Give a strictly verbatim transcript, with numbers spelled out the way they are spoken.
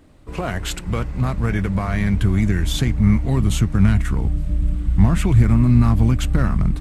Perplexed, but not ready to buy into either Satan or the supernatural, Marshall hit on a novel experiment.